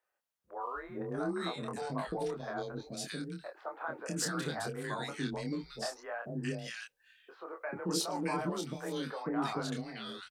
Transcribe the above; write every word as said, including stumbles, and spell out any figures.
worried, worried and uncomfortable about what was happening, and sometimes at very happy moments, and yet, and yet, so there, and there was no violent things going on.